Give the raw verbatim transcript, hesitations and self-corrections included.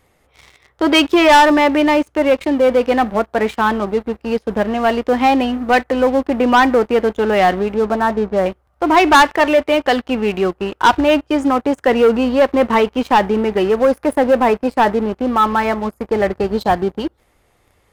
तो देखिए यार, मैं भी ना इस पे रिएक्शन दे दे के ना बहुत परेशान हो गई, क्योंकि ये सुधरने वाली तो है नहीं, बट लोगों की डिमांड होती है तो चलो यार वीडियो बना दी जाए। तो भाई बात कर लेते हैं कल की वीडियो की। आपने एक चीज नोटिस करी होगी, ये अपने भाई की शादी में गई है। वो इसके सगे भाई की शादी नहीं थी, मामा या मौसी के लड़के की शादी थी।